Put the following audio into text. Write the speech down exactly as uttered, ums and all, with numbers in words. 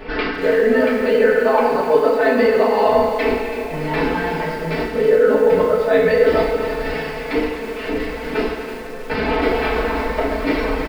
人呢没人到时候的太美了啊，没人了我们的太美了。